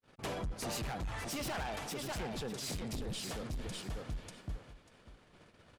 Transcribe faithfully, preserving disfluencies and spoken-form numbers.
仔细看，接下来就是见证奇迹的时刻。